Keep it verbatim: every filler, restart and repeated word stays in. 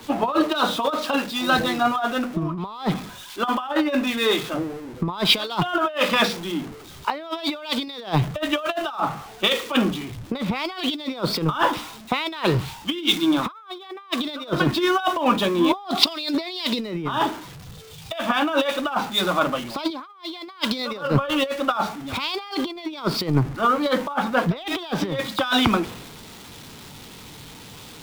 बोल जा सोशल चीज़ा जिन्होंने आदन लंबाई जंदी वेख माशाल्लाह वेख इसदी अयो वे जोड़ा किने दा ए जोड़े दा एक पंजी नहीं फाइनल किने दिया उससे हां फाइनल बीस दियां हां या ना किने दिया उससे चीज़ा पहुंचनी है बहुत सोनियां देनियां किने दिया हां ए फाइनल एक दस दिया जफर भाई सही हां या ना किने दिया भाई एक दस दिया फाइनल किने दिया उससे ना जरूर ये पास दा देख जैसे एक चालीस मंग